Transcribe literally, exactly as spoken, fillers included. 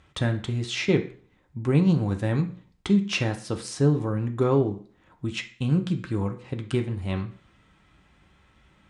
turned to his ship, bringing with him two chests of silver and gold, which Ingiborg had given him.